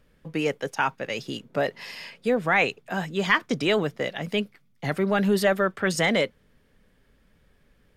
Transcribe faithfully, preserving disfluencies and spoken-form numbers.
be at the top of the heap. But you're right. Uh, you have to deal with it. I think everyone who's ever presented